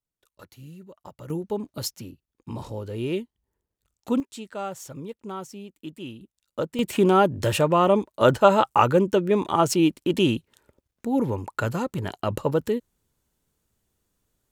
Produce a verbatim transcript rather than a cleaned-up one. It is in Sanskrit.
अतीव अपरूपम् अस्ति, महोदये! कुञ्चिका सम्यक् नासीत् इति अतिथिना दशवारम् अधः आगन्तव्यम् आसीत् इति पूर्वं कदापि न अभवत्।